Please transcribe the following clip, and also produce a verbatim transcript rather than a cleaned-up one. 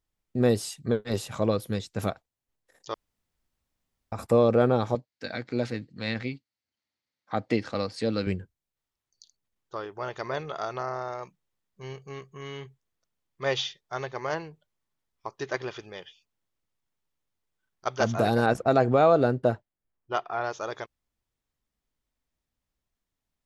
ماشي ماشي خلاص ماشي اتفقنا. طب اختار انا، احط اكلة في دماغي. حطيت خلاص، يلا بينا. طيب وانا كمان انا م -م -م. ماشي انا كمان حطيت اكله في دماغي. ابدا ابدأ اسالك انا انا. اسألك بقى ولا انت؟ لا انا اسالك انا.